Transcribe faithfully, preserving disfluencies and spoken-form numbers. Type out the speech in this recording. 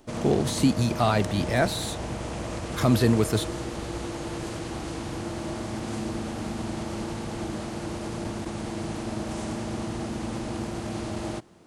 Pull C E I B S, comes in with this.